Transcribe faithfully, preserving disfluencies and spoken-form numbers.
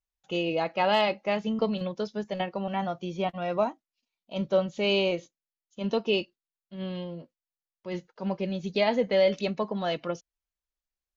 que a cada, cada cinco minutos puedes tener como una noticia nueva. Entonces, siento que, mm, pues como que ni siquiera se te da el tiempo como de procesar